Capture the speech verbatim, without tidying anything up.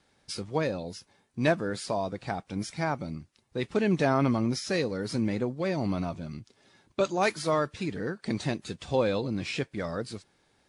of whales, never saw the captain's cabin. They put him down among the sailors and made a whaleman of him. But like Czar Peter, content to toil in the shipyards of